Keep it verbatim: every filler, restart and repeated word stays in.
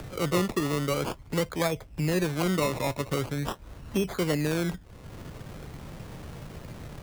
Ubuntu windows look like native Windows applications, each with a name,